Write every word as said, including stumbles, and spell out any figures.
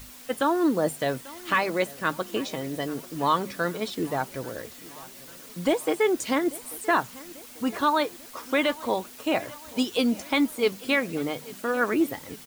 its own list of high-risk complications and long-term issues afterward. This is intense stuff. We call it critical care, the intensive care unit, for a reason.